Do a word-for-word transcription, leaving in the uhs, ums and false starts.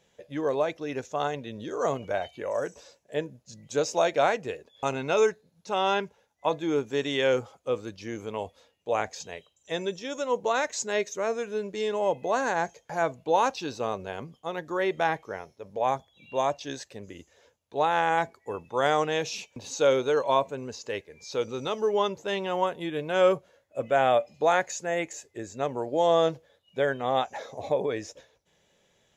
you are likely to find in your own backyard, and just like I did. On another time, I'll do a video of the juvenile black snake. And the juvenile black snakes, rather than being all black, have blotches on them on a gray background. The block, blotches can be black or brownish, so they're often mistaken. So the number one thing I want you to know about black snakes is, number one, they're not always